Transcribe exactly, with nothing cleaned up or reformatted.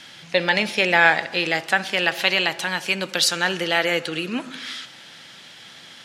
permanencia y la, y la estancia en las ferias la están haciendo personal del área de turismo.